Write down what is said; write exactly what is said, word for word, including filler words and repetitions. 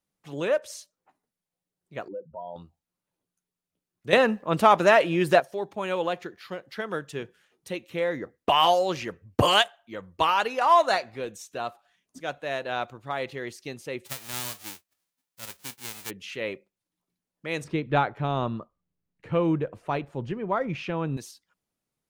lips, you got lip balm. Then, on top of that, you use that four point oh electric tr- trimmer to take care of your balls, your butt, your body, all that good stuff. It's got that uh, proprietary skin-safe technology that'll keep you in good shape. manscaped dot com, code FIGHTFUL. Jimmy, why are you showing this